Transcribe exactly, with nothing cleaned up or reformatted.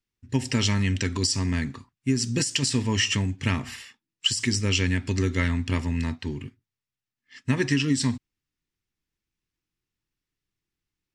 powtarzaniem tego samego. Jest bezczasowością praw. Wszystkie zdarzenia podlegają prawom natury. Nawet jeżeli są